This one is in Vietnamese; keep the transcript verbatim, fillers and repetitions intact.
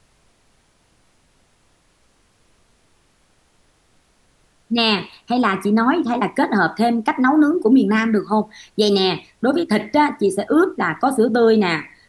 Nè, hay là chị nói hay là kết hợp thêm cách nấu nướng của miền Nam được không? Vậy nè, đối với thịt á, chị sẽ ướp là có sữa tươi nè,